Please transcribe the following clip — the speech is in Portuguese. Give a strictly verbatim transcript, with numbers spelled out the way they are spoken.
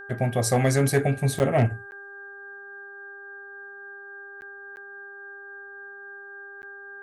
a pontuação, mas eu não sei como funciona, não.